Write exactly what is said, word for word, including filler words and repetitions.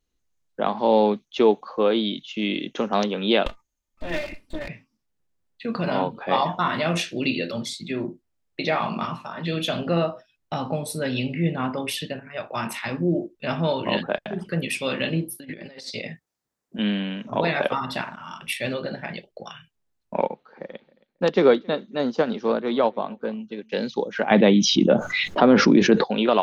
然后就可以去正常营业了。对对，就可能老板要处理的东西就比较麻烦， okay. 就整个呃公司的营运啊都是跟他有关，财务，然后人、okay. 跟你说人力资源那些，嗯， okay. 未来发展啊全都跟他有关。OK， 那这个那那你像你说的这个药房跟这个诊所是挨在一起的，他们属于是同一个老